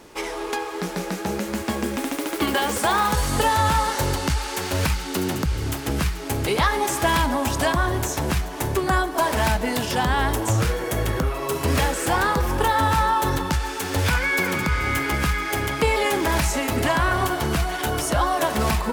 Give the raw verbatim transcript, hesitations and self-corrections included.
До завтра я не стану ждать, нам пора бежать. До завтра или навсегда, все равно.